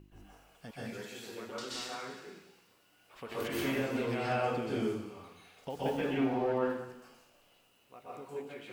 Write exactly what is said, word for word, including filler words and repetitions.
Are you interested in web photography? For training, we have to open your word.